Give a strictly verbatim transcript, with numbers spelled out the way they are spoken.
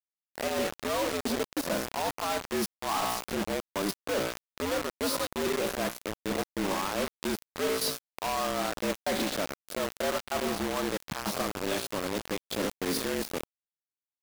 And go into the process. All five of these slots contain one script. Remember, just like video effects that people do live, these scripts are, uh, they affect each other. So whatever happens, you want to get passed on to the next one and they take each other pretty seriously.